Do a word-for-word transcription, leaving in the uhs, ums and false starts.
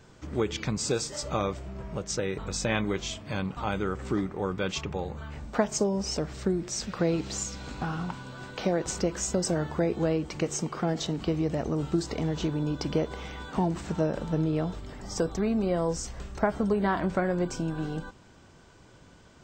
which consists of, let's say, a sandwich and either a fruit or a vegetable. Pretzels or fruits, grapes, uh, carrot sticks, those are a great way to get some crunch and give you that little boost of energy we need to get home for the, the meal. So three meals, preferably not in front of a T V.